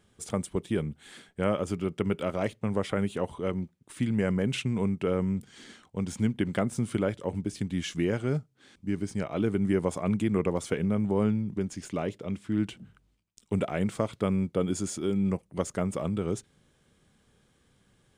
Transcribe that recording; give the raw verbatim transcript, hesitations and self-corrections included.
transportieren. Ja, also damit erreicht man wahrscheinlich auch ähm, viel mehr Menschen und ähm, und es nimmt dem Ganzen vielleicht auch ein bisschen die Schwere. Wir wissen ja alle, wenn wir was angehen oder was verändern wollen, wenn es sich leicht anfühlt und einfach, dann dann ist es äh, noch was ganz anderes.